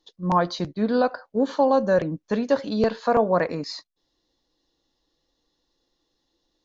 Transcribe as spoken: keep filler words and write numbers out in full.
meitsje dúdlik hoefolle der yn tritich jier feroare is.